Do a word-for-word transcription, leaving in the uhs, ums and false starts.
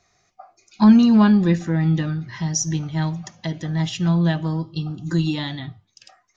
Only one referendum has been held at the national level in Guyana.